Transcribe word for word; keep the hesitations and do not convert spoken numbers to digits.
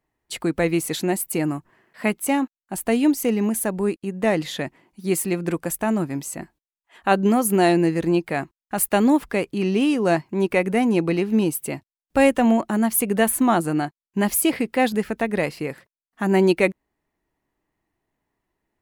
и повесишь на стену. Хотя, остаемся ли мы собой и дальше, если вдруг остановимся? Одно знаю наверняка. Остановка и Лейла никогда не были вместе. Поэтому она всегда смазана, на всех и каждой фотографиях. Она никогда...